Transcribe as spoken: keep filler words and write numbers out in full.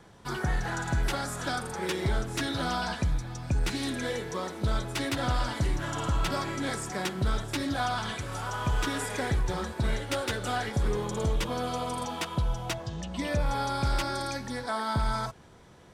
First I pray until I delay but not deny. Darkness cannot deny. This kind of break no revive you. Yeah, yeah.